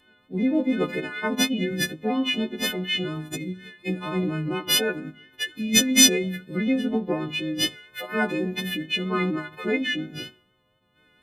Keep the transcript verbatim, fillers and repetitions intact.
We will be looking at how to use the branch method functionality in I MindMap seven to using reusable branches for adding to future MindMap creations.